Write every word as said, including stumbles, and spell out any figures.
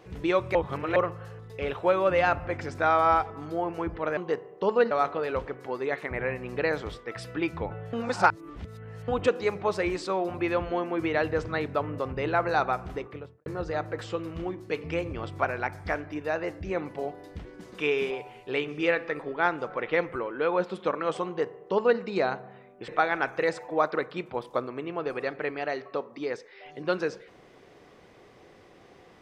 vio que el juego de Apex estaba muy muy por debajo de todo el trabajo de lo que podría generar en ingresos. Te explico. Mucho tiempo se hizo un video muy muy viral de Snipedom donde él hablaba de que los premios de Apex son muy pequeños para la cantidad de tiempo que le invierten jugando. Por ejemplo, luego estos torneos son de todo el día y se pagan a tres, cuatro equipos, cuando mínimo deberían premiar al top diez. Entonces,